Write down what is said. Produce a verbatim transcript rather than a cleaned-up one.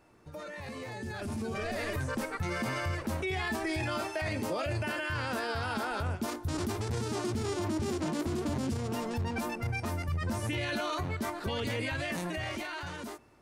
Por ella en las nubes, y a ti no te importa nada. Cielo, joyería de estrellas.